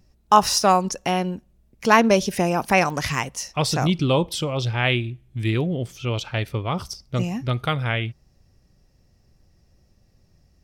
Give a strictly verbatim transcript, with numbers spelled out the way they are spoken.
afstand en klein beetje vijandigheid. Als het Zo. niet loopt zoals hij wil of zoals hij verwacht, dan, ja. dan kan hij